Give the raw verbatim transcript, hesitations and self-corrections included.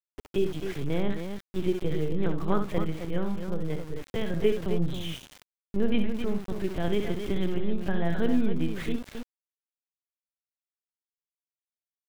et du primaire, ils étaient réunis en grande salle de séance dans une atmosphère détendue. Nous débutons sans plus tarder cette cérémonie par la remise des prix